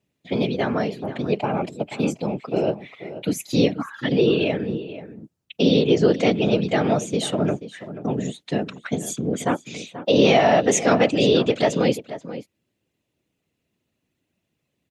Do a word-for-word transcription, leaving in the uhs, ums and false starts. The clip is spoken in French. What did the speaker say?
Bien évidemment, ils sont payés par l'entreprise, donc heu, tout ce qui est vols et hem et les hôtels, bien évidemment, c'est sur nous. Donc juste, heu, pour préciser ça et heu, parce qu'en fait, les déplacements, ils